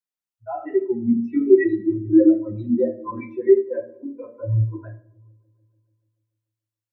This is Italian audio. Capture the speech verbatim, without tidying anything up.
Date le convinzioni religiose della famiglia, non ricevette alcun trattamento medico.